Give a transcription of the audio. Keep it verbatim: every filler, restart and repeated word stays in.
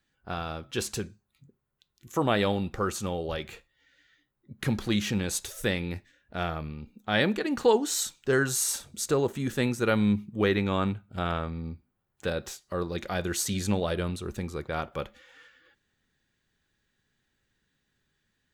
uh, just to, for my own personal, like, completionist thing. Um, I am getting close. There's still a few things that I'm waiting on, um, that are like either seasonal items or things like that, but